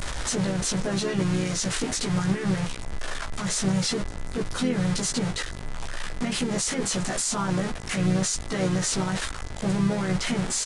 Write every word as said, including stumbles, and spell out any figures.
Sentences of those early years are fixed in my memory, isolated but clear and distinct, making the sense of that silent, aimless, dayless life all the more intense.